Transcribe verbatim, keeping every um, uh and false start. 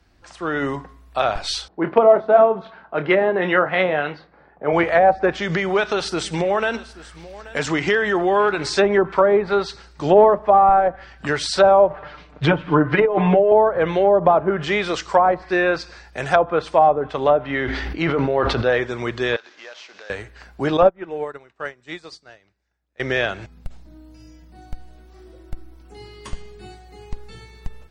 through us. We put ourselves again in your hands, and we ask that you be with us this morning as we hear your word and sing your praises, glorify yourself, just reveal more and more about who Jesus Christ is, and help us, Father, to love you even more today than we did yesterday. We love you, Lord, and we pray in Jesus' name. Amen.